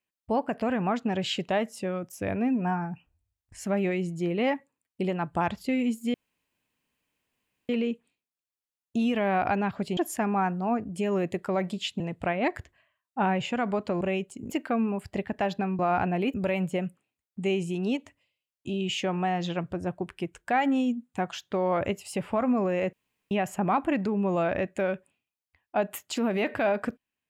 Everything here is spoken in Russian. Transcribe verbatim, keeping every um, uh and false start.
по которой можно рассчитать цены на свое изделие или на партию изделий. Ира, она хоть и не сама, но делает экологичный проект, а еще работала рейтингом в трикотажном бренде Daisy Knit и еще менеджером по закупке тканей. Так что эти все формулы я сама придумала. Это от человека,